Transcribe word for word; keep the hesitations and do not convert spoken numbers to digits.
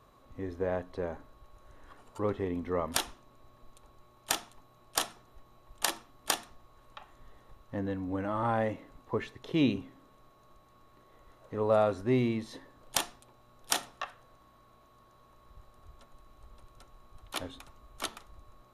is that uh, rotating drum. And then when I push the key, it allows these,